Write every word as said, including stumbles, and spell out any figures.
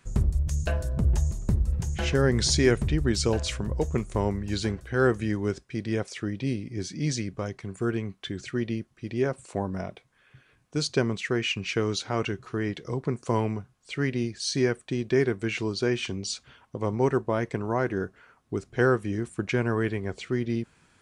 Sharing C F D results from OpenFOAM using ParaView with P D F three D is easy by converting to three D P D F format. This demonstration shows how to create OpenFOAM three D C F D data visualizations of a motorbike and rider with ParaView for generating a three D